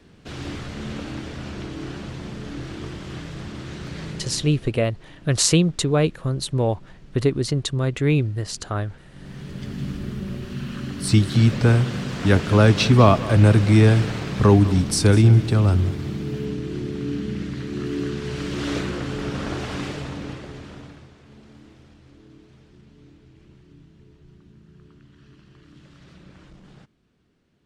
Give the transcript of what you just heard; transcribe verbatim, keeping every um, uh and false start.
to sleep again, and seemed to wake once more, but it was into my dream this time. Cítíte, jak léčivá energie proudí celým tělem.